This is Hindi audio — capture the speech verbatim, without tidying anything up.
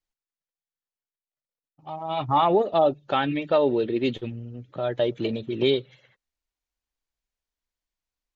आ, हाँ वो आ, कान में का वो बोल रही थी झुमका टाइप लेने के लिए।